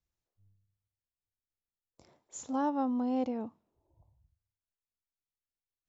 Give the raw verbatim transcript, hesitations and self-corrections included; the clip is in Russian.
слава мэрил